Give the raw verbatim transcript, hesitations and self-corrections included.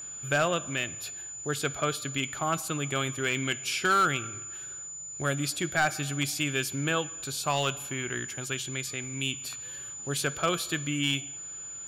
development. We're supposed to be constantly going through a maturing, where in these two passages we see this milk to solid food, or your translation may say meat. We're supposed to be